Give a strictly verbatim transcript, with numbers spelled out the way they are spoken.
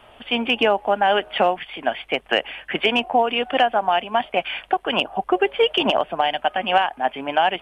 新事業を行う調布市の施設富士見交流プラザもありまして、特に北部地域にお住まいの方には馴染みのある施